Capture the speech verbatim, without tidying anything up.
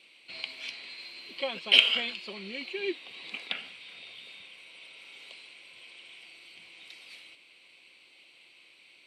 You can't say pants on YouTube.